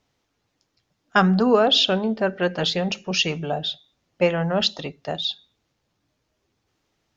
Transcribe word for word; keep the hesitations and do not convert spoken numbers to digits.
Ambdues són interpretacions possibles, però no estrictes.